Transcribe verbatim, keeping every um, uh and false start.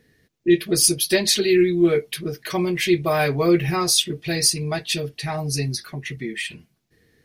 It was substantially reworked, with commentary by Wodehouse replacing much of Townsend's contribution.